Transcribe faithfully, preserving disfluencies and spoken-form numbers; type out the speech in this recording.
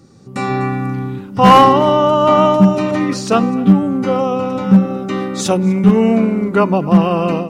Ay, sandunga, sandunga mamá.